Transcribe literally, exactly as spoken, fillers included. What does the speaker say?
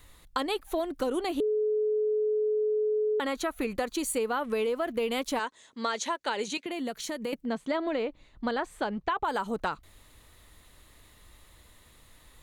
अनेक फोन करूनही पाण्याच्या फिल्टरची सेवा वेळेवर देण्याच्या माझ्या काळजीकडे लक्ष देत नसल्यामुळे मला संताप आला होता.